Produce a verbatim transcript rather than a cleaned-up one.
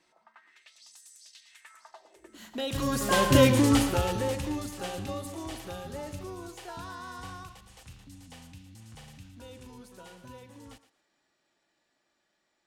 Me gusta, te gusta, le gusta, nos gusta, les gusta. Me gusta, te gusta.